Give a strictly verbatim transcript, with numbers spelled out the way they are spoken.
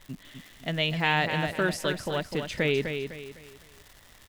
and they had in the first like collected trade